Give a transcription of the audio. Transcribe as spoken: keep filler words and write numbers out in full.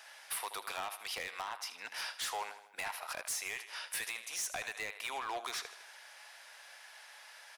Fotograf Michael Martin schon mehrfach erzählt, für den dies eine der geologisch